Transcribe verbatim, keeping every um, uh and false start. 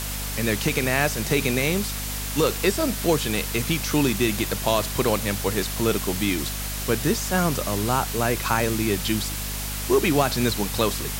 and they're kicking ass and taking names, look, it's unfortunate if he truly did get the pause put on him for his political views, but this sounds a lot like Hialeah Juicy. We'll be watching this one closely.